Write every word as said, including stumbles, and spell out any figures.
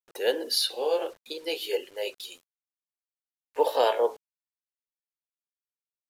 ddan sɣur yinagalen-agi n uxerrub.